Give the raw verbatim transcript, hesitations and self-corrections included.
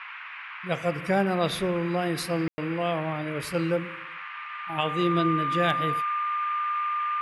لقد كان رسول الله صلى الله عليه وسلم عظيم النجاح